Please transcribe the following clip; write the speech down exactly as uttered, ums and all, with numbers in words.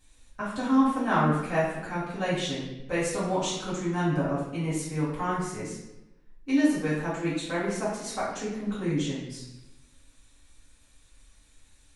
After half an hour of careful calculation, based on what she could remember of Innisfield prices, Elizabeth had reached very satisfactory conclusions.